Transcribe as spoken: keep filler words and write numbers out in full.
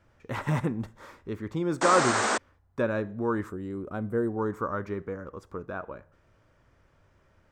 And if your team is garbage, then I worry for you. I'm very worried for R J Barrett. Let's put it that way.